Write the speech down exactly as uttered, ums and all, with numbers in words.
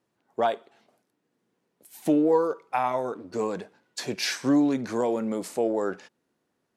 right? For our good, to truly grow and move forward.